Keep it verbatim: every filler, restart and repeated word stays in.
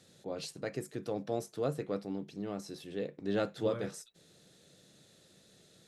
Ouais, je sais pas qu'est-ce que tu en penses toi? C'est quoi ton opinion à ce sujet? Déjà toi Ouais. perso.